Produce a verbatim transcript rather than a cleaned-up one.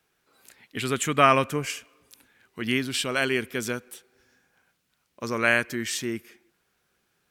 És az a csodálatos, hogy Jézussal elérkezett az a lehetőség,